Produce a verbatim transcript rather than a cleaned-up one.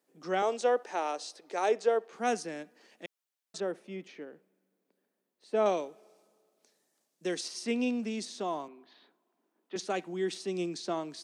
grounds our past, guides our present, and guides our future. So, they're singing these songs, just like we're singing songs